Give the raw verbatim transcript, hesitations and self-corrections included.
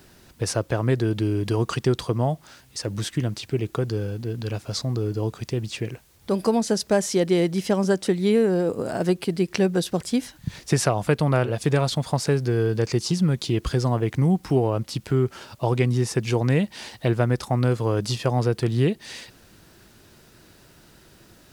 mais ça permet de, de, de recruter autrement et ça bouscule un petit peu les codes de, de, de la façon de, de recruter habituelle. Donc comment ça se passe ? Il y a des différents ateliers euh, avec des clubs sportifs ? C'est ça. En fait, on a la Fédération française de, d'athlétisme qui est présente avec nous pour un petit peu organiser cette journée. Elle va mettre en œuvre différents ateliers.